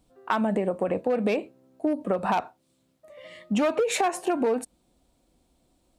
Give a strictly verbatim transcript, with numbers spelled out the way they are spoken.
আমাদের ওপরে পড়বে কুপ্রভাব। জ্যোতিষশাস্ত্র বলছে